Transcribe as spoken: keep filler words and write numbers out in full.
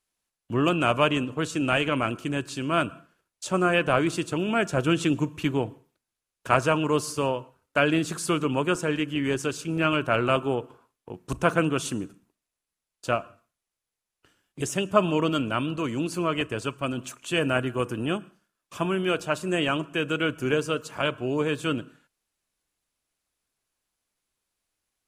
물론 나발이 훨씬 나이가 많긴 했지만 천하의 다윗이 정말 자존심 굽히고 가장으로서 딸린 식솔들 먹여 살리기 위해서 식량을 달라고 부탁한 것입니다. 자, 이게 생판 모르는 남도 융숭하게 대접하는 축제의 날이거든요. 하물며 자신의 양떼들을 들에서 잘 보호해준